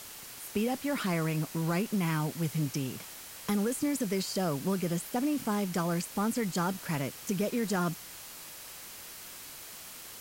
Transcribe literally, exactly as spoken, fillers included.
Speed up your hiring right now with Indeed. And listeners of this show will get a seventy-five dollars sponsored job credit to get your job